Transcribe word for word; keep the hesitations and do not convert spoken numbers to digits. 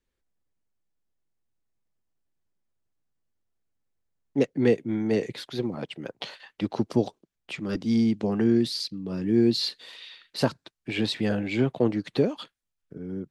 Mais, mais, mais excusez-moi, tu m'as- du coup, pour, tu m'as dit bonus, malus. Certes, je suis un jeune conducteur. euh,